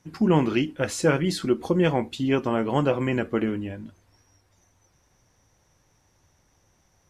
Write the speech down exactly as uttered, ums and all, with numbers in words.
Poulandry a servi sous le Premier Empire dans la Grande Armée napoléonienne.